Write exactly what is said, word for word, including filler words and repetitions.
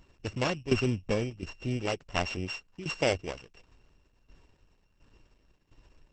If my bosom burned with fiend-like passions, you thought was it?